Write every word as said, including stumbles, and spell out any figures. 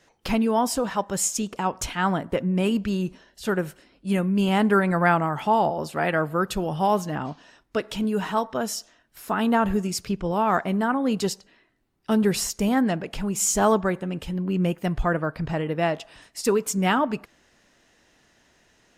Can you also help us seek out talent that may be sort of, you know, meandering around our halls, right? Our virtual halls now. But can you help us find out who these people are and not only just understand them, but can we celebrate them and can we make them part of our competitive edge? So it's now be-